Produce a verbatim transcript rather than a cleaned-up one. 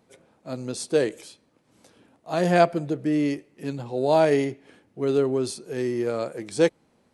on mistakes. I happened to be in Hawaii where there was a uh, executive